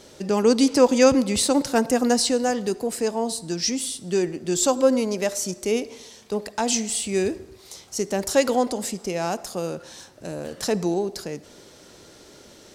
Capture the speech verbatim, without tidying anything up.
dans l'auditorium du Centre international de conférences de, Juss, de, de Sorbonne Université, donc à Jussieu. C'est un très grand amphithéâtre, euh, très beau, très